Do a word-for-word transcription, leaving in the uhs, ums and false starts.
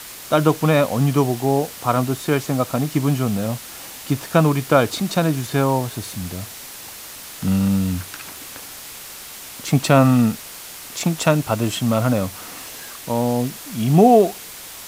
딸 덕분에 언니도 보고 바람도 쐴 생각하니 기분 좋네요. 기특한 우리 딸 칭찬해 주세요 하셨습니다. 음, 칭찬 칭찬 받으실 만하네요. 어, 이모